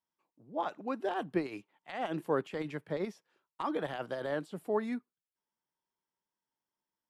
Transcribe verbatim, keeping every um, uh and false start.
What would that be? And for a change of pace, I'm going to have that answer for you